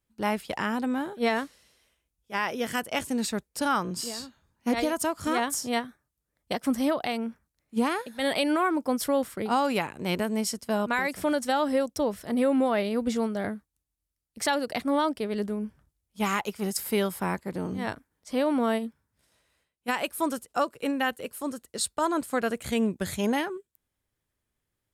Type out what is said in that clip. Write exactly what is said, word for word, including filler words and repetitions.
blijf je ademen. Ja. Ja, je gaat echt in een soort trance. Ja. Heb ja, je dat ook gehad? Ja, ja. ja, ik vond het heel eng. Ja? Ik ben een enorme control freak. Oh ja, nee, dan is het wel... Maar pittig. Ik vond het wel heel tof en heel mooi, heel bijzonder. Ik zou het ook echt nog wel een keer willen doen. Ja, ik wil het veel vaker doen. Ja, het is heel mooi. Ja, ik vond het ook inderdaad... Ik vond het spannend voordat ik ging beginnen.